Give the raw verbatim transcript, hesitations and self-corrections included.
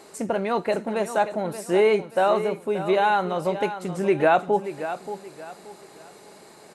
Assim, pra mim, eu quero conversar com você e tal. Eu fui ver, ah, nós vamos ter que te desligar por...